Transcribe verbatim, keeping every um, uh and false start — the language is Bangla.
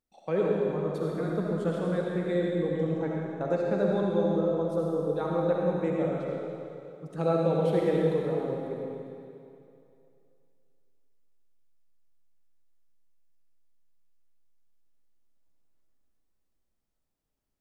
হয় তোমার হচ্ছে ওইখানে তো প্রশাসনের থেকে লোকজন থাকবে, তাদের সাথে বলবো, আমরা কনসাল্ট করবো যে আমরা তো এখনো বেকার আসলে, তারা তো অবশ্যই হেল্প করবে আমাদেরকে।